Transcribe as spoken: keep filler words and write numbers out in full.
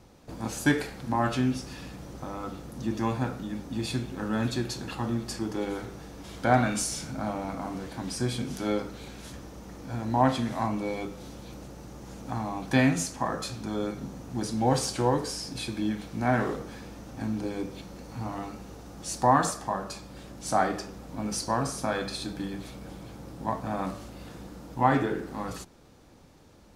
uh, thick margins. Uh, you don't have. You, you should arrange it according to the balance uh, on the composition. The uh, margin on the uh, dense part, the with more strokes, it should be narrow, and the uh, sparse part side on the sparse side should be uh, wider or